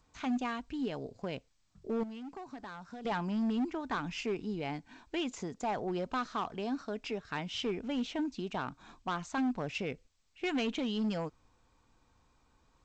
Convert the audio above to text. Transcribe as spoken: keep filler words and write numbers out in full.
参加毕业舞会。五名共和党和两名民主党市议员为此在五月八号联合致函市卫生局长瓦桑博士，认为这与纽